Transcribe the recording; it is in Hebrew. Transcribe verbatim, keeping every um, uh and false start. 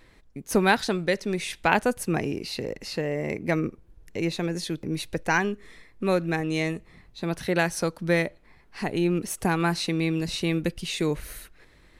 צומח שם בית משפט עצמאי, ש, שגם יש שם איזשהו משפטן מאוד מעניין, שמתחיל לעסוק בהאם סתם מאשימים נשים בכישוף.